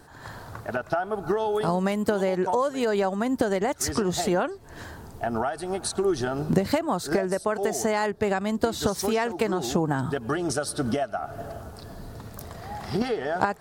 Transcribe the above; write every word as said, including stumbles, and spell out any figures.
aumento del odio y aumento de la exclusión, dejemos que el deporte sea el pegamento social que nos una.